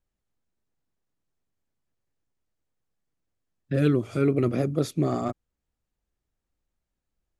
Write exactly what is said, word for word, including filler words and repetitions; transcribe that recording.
حلو حلو، انا بحب اسمع.